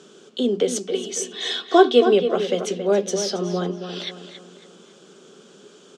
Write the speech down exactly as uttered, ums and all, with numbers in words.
in this place. God gave me a prophetic word to someone.